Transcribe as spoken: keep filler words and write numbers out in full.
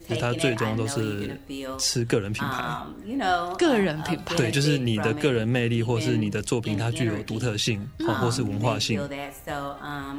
它最终都是吃个人品牌，个人品牌，对，就是你的个人魅力，或是你的作品它具有独特性，或是文化性。